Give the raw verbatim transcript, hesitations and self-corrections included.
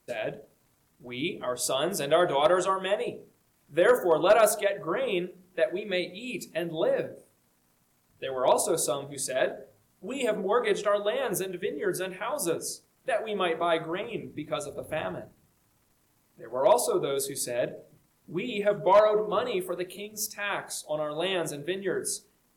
said, "We, our sons and our daughters are many. Therefore let us get grain that we may eat and live." There were also some who said, "We have mortgaged our lands and vineyards and houses, that we might buy grain because of the famine." There were also those who said, "We have borrowed money for the king's tax on our lands and vineyards,